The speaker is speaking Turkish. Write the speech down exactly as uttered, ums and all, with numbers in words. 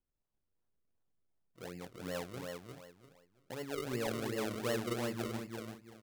Ona göre